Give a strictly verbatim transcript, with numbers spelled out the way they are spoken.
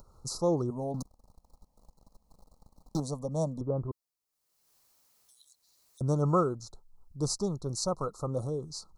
slowly rolled. Of the men began to and then emerged, distinct and separate from the haze.